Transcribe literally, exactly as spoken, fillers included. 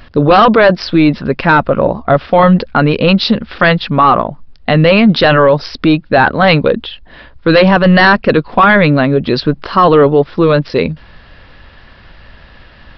The well-bred Swedes of the capital are formed on the ancient French model, and they in general speak that language, for they have a knack at acquiring languages with tolerable fluency.